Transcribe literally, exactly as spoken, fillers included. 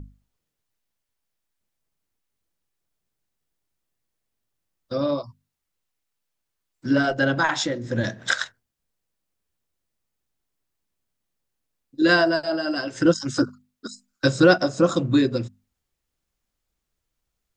اه، لا ده انا بعشق الفراخ. لا لا لا لا، الفراخ الفراخ الفراخ الفراخ البيضة.